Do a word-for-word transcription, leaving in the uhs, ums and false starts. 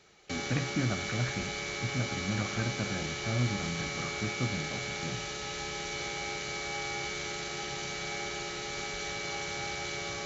El precio de anclaje es la primera oferta realizada durante el proceso de negociación.